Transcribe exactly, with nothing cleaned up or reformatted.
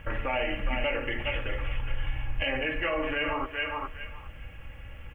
Say, you better be better. And this goes ever, ever, ever.